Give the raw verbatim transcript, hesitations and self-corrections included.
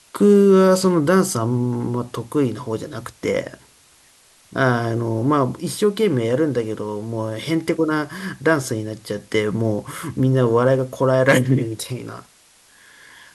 僕はそのダンスあんま得意な方じゃなくて、あの、まあ、一生懸命やるんだけど、もうへんてこなダンスになっちゃって、もうみんな笑いがこらえられるみたいな